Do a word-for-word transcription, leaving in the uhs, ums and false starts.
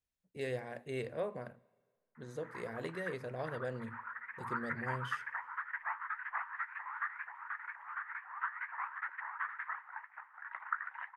يا يع... ايه اه مع... بالظبط، يعالجها يطلعوها تبني، لكن مرموهاش.